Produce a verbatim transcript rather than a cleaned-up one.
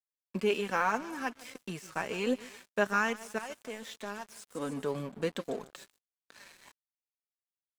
Der Iran hat Israel bereits seit der Staatsgründung bedroht.